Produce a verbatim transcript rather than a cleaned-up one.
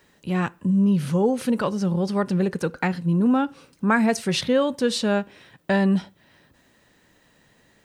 ja, niveau vind ik altijd een rotwoord, dan wil ik het ook eigenlijk niet noemen. Maar het verschil tussen een